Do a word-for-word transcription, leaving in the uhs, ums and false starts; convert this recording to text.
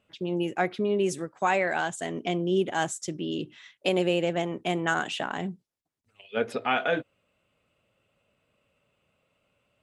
communities, our communities require us and, and need us to be innovative and, and not shy. That's, I, I